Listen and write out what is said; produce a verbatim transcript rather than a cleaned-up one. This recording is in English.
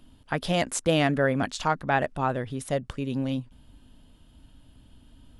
"I can't stand very much talk about it, Father," he said pleadingly.